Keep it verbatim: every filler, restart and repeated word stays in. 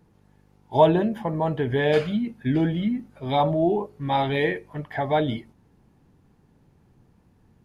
Rollen von Monteverdi, Lully, Rameau, Marais und Cavalli.